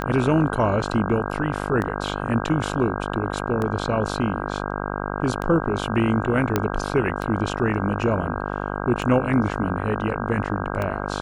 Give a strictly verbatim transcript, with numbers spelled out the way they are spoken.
At his own cost, he built three frigates and two sloops to explore the South Seas, his purpose being to enter the Pacific through the Strait of Magellan, which no Englishman had yet ventured to pass.